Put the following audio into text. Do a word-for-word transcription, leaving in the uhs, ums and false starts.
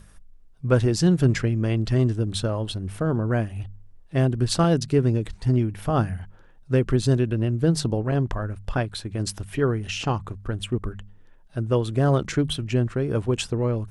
But his infantry maintained themselves in firm array, and besides giving a continued fire, they presented an invincible rampart of pikes against the furious shock of Prince Rupert, and those gallant troops of gentry of which the royal